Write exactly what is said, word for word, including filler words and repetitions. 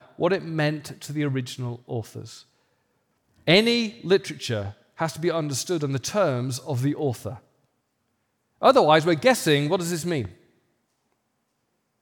what it meant to the original authors. Any literature has to be understood on the terms of the author. Otherwise, we're guessing, what does this mean?